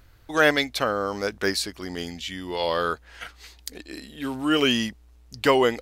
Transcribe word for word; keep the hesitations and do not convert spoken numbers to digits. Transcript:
programming term that basically means you are you're really going